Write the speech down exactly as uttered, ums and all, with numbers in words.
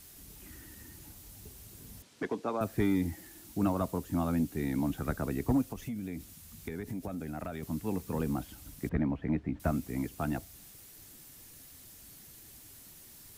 Me contaba hace una hora aproximadamente Montserrat Caballé, ¿cómo es posible que de vez en cuando en la radio, con todos los problemas que tenemos en este instante en España,